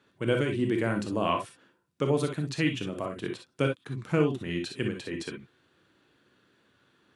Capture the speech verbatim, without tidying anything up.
Whenever he began to laugh, there was a contagion about it that compelled me to imitate him.